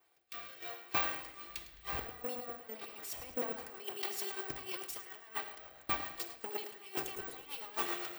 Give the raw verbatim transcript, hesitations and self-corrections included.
Kami naman nag-expect na magbibisi lang tayo sa harap. Ngunit dahil kay Mateo,